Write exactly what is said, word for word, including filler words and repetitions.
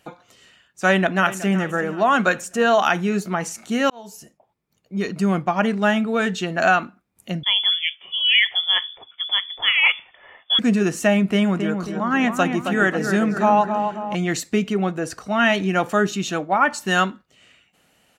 So I ended up not staying there very long, but still I used my skills doing body language and um and you can do the same thing with your clients. Like if you're at a Zoom call and you're speaking with this client, you know, first you should watch them